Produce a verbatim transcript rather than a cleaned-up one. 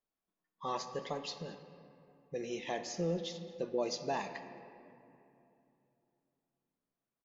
asked the tribesman, when he had searched the boy's bag.